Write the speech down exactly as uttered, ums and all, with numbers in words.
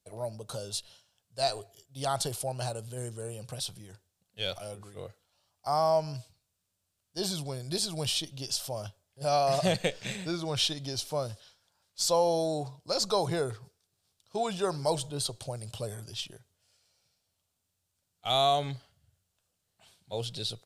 room because that D'Onta Foreman had a very, very impressive year. Yeah, I agree. For sure. Um, this is when this is when shit gets fun. Uh, this is when shit gets fun. So let's go here. Who is your most disappointing player this year? Um, most disappointing.